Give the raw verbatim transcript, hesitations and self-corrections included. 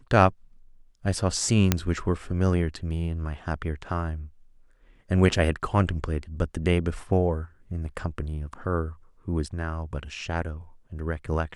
looked up, I saw scenes which were familiar to me in my happier time, and which I had contemplated but the day before in the company of her who was now but a shadow and a recollection.